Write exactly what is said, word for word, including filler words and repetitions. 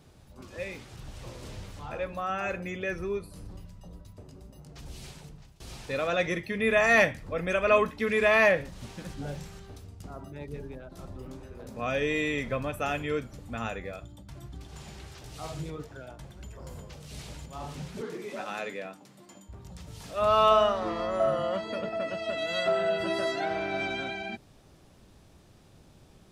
ए, अरे मार नीले जूस। तेरा वाला गिर क्यों नहीं रहा है और मेरा वाला उठ क्यों नहीं रहा है? अब मैं गिर गया, अब दोनों गिर गए। भाई घमासान युद्ध, मैं हार गया। अब नहीं उठ रहा, मैं हार गया।